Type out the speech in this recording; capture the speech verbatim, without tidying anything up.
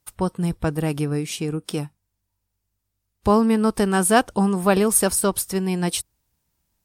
в потной подрагивающей руке. Полминуты назад он ввалился в собственный ночной